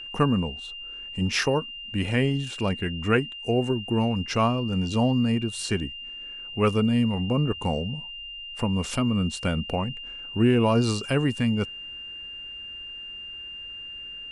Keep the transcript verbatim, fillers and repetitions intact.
criminals. In short, behaves like a great overgrown child in his own native city, where the name of Bundercombe, from the feminine standpoint, realizes everything that